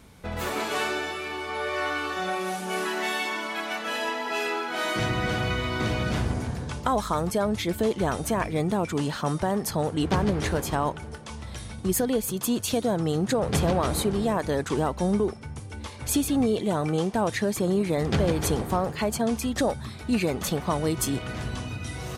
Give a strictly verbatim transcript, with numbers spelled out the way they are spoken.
澳航将直飞两架人道主义航班从黎巴嫩撤侨。以色列袭击切断民众前往叙利亚的主要公路。西西尼两名盗车嫌疑人被警方开枪击中，一人情况危急。